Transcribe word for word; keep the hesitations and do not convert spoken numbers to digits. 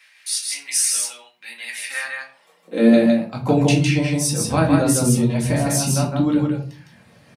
emissão da N F E, é, a contingência, validação de N F E, assinatura.